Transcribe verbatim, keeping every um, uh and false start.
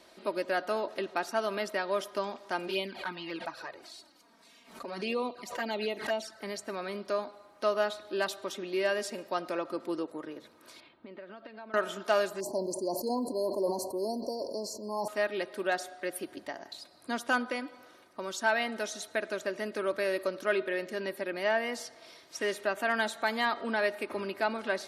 que trató el pasado mes de agosto también a Miguel Pajares. Como digo, están abiertas en este momento todas las posibilidades en cuanto a lo que pudo ocurrir. Mientras no tengamos los resultados de esta investigación, creo que lo más prudente es no hacer lecturas precipitadas. No obstante, como saben, dos expertos del Centro Europeo de Control y Prevención de Enfermedades se desplazaron a España una vez que comunicamos la